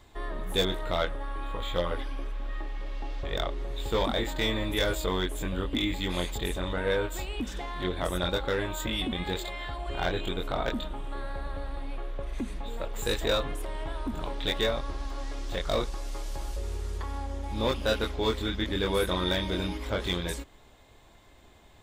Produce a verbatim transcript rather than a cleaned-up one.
debit card for sure. Yeah, so I stay in India, so it's in rupees. You might stay somewhere else, you have another currency, you can just add it to the card. Success here. Now click here, check out. Note that the codes will be delivered online within thirty minutes.